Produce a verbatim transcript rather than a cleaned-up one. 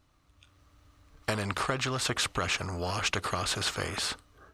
An incredulous expression washed across his face.